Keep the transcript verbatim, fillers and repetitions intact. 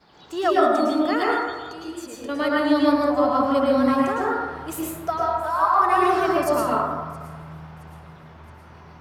ती उद्योगका ती क्षेत्रमा नियमनको अभावले बनाइ त स्तब्ध बनाइरहेको छ।